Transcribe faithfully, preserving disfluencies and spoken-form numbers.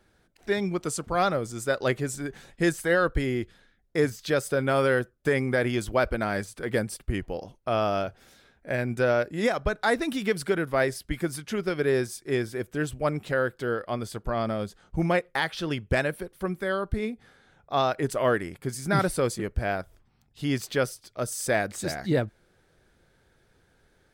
thing with The Sopranos is that like his his therapy is just another thing that he has weaponized against people. Uh, and uh, yeah, but I think he gives good advice, because the truth of it is, is if there's one character on The Sopranos who might actually benefit from therapy, uh, it's Artie, because he's not a sociopath. He's just a sad sack. Just, yeah.